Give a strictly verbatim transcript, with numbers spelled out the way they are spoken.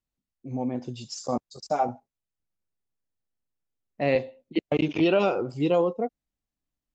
um momento de descanso, sabe? É, e aí vira, vira outra.